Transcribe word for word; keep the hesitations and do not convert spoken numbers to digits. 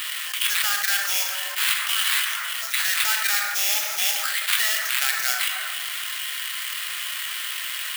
chce zagrać, bo chce zagrać, bo, bo chce zagrać.